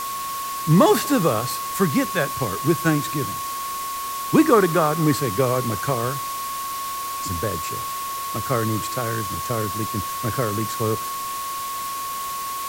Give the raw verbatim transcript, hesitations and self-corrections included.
Most of us forget that part with Thanksgiving. We go to God and we say, God, my car is in bad shape. My car needs tires, my tire's leaking, my car leaks oil.